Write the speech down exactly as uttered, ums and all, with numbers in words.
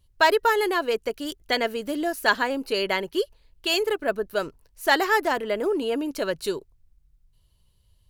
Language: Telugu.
పరిపాలనావేత్తకి తన విధుల్లో సహాయం చేయడానికి కేంద్ర ప్రభుత్వం సలహాదారులను నియమించవచ్చు.